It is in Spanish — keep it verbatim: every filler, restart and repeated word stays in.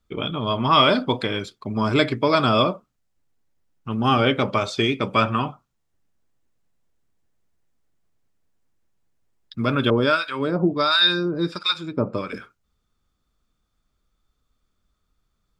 Y bueno, vamos a ver, porque es- como es el equipo ganador, vamos a ver, capaz sí, capaz no. Bueno, yo voy a, yo voy a jugar el- esa clasificatoria.